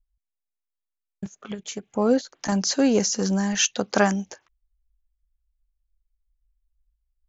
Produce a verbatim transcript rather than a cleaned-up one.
Включи поиск «Танцуй, если знаешь, что тренд».